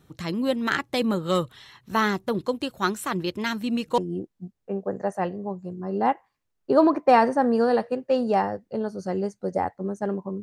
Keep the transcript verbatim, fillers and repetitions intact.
Thái Nguyên mã T M G và Tổng công ty khoáng sản Việt Nam Vimico. Encuentras a alguien con quien bailar y como que te haces amigo de la gente y ya en los sociales pues ya tomas a lo mejor